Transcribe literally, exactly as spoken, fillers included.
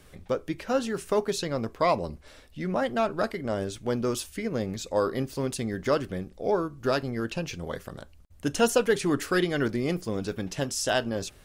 But because you're focusing on the problem, you might not recognize when those feelings are influencing your judgment or dragging your attention away from it. The test subjects who were trading under the influence of intense sadness